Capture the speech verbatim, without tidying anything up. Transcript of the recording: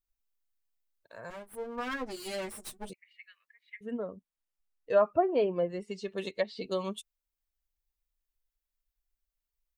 Ave Maria, esse tipo de castigo eu nunca tive, não. Eu apanhei, mas esse tipo de castigo eu não tive.